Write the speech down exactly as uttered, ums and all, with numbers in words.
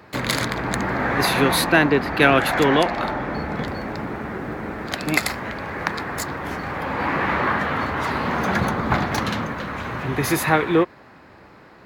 This is your standard garage door lock. Okay. And this is how it looks.